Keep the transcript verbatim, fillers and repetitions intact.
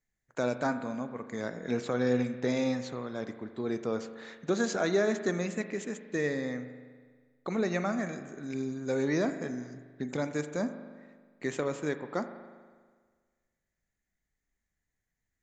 estará tanto, ¿no? Porque el sol era intenso, la agricultura y todo eso. Entonces, allá este me dice que es este, ¿cómo le llaman el- el- la bebida? El filtrante este, que es a base de coca.